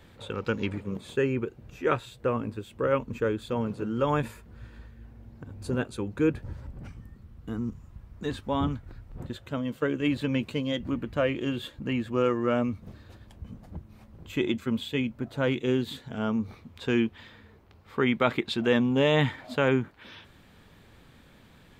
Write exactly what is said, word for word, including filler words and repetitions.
So I don't know if you can see, but just starting to sprout and show signs of life. So that's all good. And this one just coming through. These are my King Edward potatoes. These were um, chitted from seed potatoes. Um, two, three buckets of them there. So